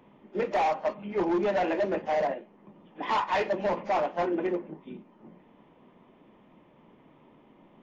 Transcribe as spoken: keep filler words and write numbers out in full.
متى عصبيه وهي اللي جنب سعرها محا عايزة موفقة صار المجال الكوكي